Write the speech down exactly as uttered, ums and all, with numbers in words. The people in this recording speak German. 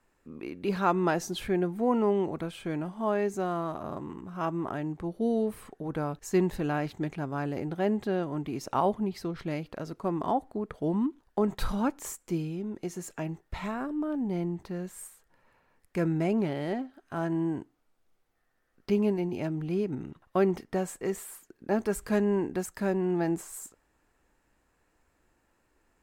Die haben meistens schöne Wohnungen oder schöne Häuser, ähm, haben einen Beruf oder sind vielleicht mittlerweile in Rente und die ist auch nicht so schlecht, also kommen auch gut rum. Und trotzdem ist es ein permanentes Gemengel an Dingen in ihrem Leben. Und das ist, ne, das können, das können, wenn es